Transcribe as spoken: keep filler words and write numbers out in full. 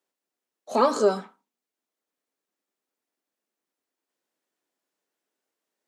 黄河